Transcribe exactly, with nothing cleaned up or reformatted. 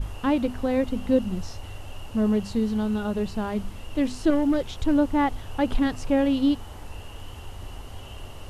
"I declare to goodness," murmured Susan on the other side, "there's so much to look at, I can't scarcely eat."